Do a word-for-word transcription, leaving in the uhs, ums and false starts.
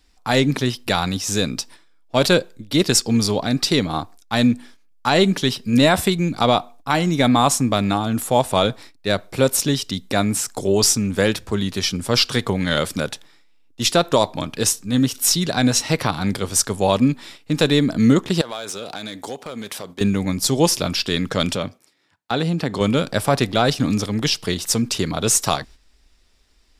eigentlich gar nicht sind. Heute geht es um so ein Thema. Einen eigentlich nervigen, aber einigermaßen banalen Vorfall, der plötzlich die ganz großen weltpolitischen Verstrickungen eröffnet. Die Stadt Dortmund ist nämlich Ziel eines Hackerangriffes geworden, hinter dem möglicherweise eine Gruppe mit Verbindungen zu Russland stehen könnte. Alle Hintergründe erfahrt ihr gleich in unserem Gespräch zum Thema des Tages.